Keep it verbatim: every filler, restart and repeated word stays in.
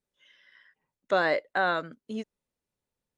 But, um, he's